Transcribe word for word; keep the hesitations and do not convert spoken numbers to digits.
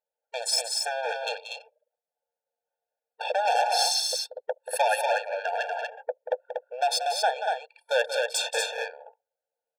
thirty plus five hundred ninety-nine must make thirty-two.